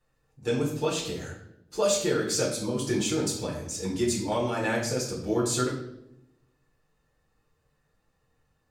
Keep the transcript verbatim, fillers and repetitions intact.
Then with PlushCare. PlushCare accepts most insurance plans and gives you online access to board certified...